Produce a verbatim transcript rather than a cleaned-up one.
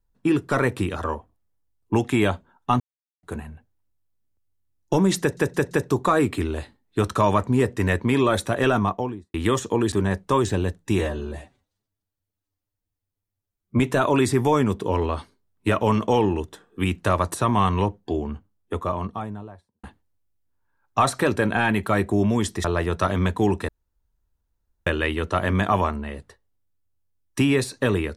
Ilkka Rekiaro. Lukija Antti. Omistettettettu kaikille, jotka ovat miettineet, millaista elämä olisi, jos olisineet toiselle tielle. Mitä olisi voinut olla ja on ollut, viittaavat samaan loppuun, joka on aina läsnä. Askelten ääni kaikuu muistissa, jota emme kulke, jota emme avanneet. T S Eliot.